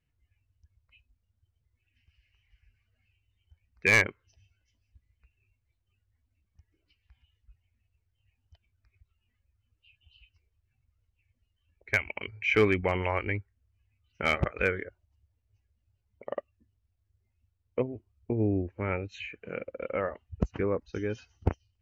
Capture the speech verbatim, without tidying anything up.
Damn. Come on, surely one lightning. Alright, there we go. Alright. Oh, oh, man, that's, uh, alright, let's skill ups, I guess.